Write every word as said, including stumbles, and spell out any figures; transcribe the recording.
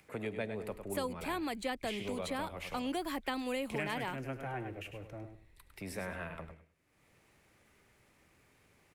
चौथ्या मज्जातंतूच्या अंगघातामुळे होणारा